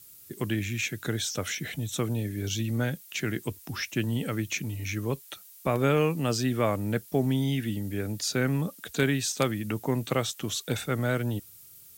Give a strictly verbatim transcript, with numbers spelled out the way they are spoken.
od Ježíše Krista všichni, co v něj věříme, čili odpuštění a věčný život, Pavel nazývá nepomíjivým věncem, který staví do kontrastu s efemérní